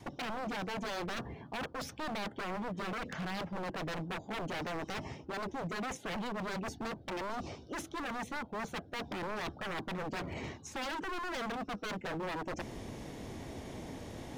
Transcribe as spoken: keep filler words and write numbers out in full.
तो पानी ज्यादा जाएगा और उसके बाद क्या होगी, जड़ें खराब होने का डर बहुत ज्यादा होता है, यानी कि जड़ें सॉलिड हो जाएगी, इसमें पानी, इसकी वजह से हो सकता है पानी आपका वहां पर रुक जाए। सॉइल तो मैंने रैंडम प्रिपेयर कर दिया,